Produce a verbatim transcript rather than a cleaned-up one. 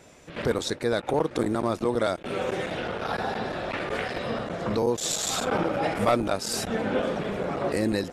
pero se queda corto y nada más logra dos bandas en el